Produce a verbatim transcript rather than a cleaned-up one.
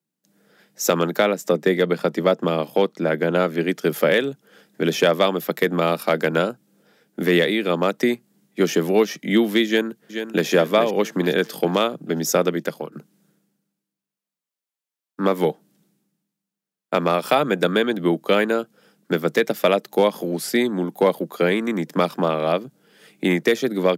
סמנכ"ל אסטרטגיה בחטיבת מערכות להגנה אווירית רפאל ולשעבר מפקד מערך ההגנה, ויאיר רמתי, יושב ראש U-Vision, לשעבר ראש מנהלת חומה במשרד הביטחון. מבוא. המערכה המדממת באוקראינה מבטאת הפעלת כוח רוסי מול כוח אוקראיני נתמך מערב, היא ניטשת כבר